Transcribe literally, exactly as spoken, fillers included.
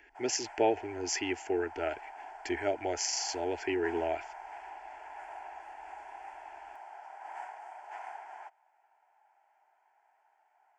Missus Bolton is here for a day, to help my solitary life.